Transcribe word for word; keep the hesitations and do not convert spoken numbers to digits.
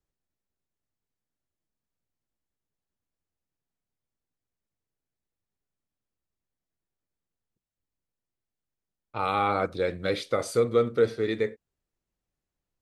Ah, Adriane, minha estação do ano preferida é